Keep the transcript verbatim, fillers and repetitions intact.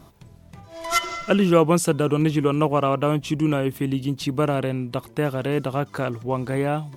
ali jawaban sadado najilo nagwara dawan ciduna e feligin cibararen daktegare dakakal wangaya